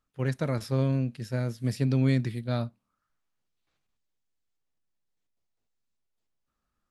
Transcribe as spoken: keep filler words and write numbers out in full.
Por esta razón, quizás me siento muy identificado.